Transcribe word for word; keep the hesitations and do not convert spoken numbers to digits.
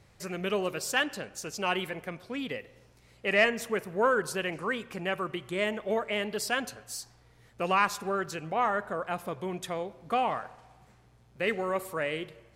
in the middle of a sentence that's not even completed. It ends with words that in Greek can never begin or end a sentence. The last words in Mark are ephebunto gar. They were afraid